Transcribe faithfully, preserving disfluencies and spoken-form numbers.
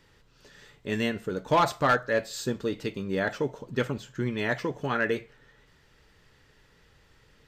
And then for the cost part, that's simply taking the actual difference between the actual quantity